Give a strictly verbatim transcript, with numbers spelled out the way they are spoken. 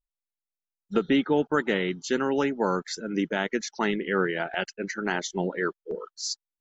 The Beagle Brigade generally works in the baggage claim area at international airports.